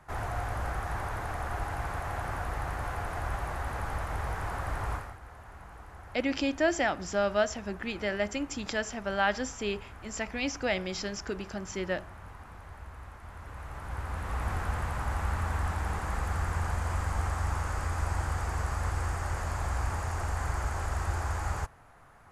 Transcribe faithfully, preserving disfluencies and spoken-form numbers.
Educators and observers have agreed that letting teachers have a larger say in secondary school admissions could be considered.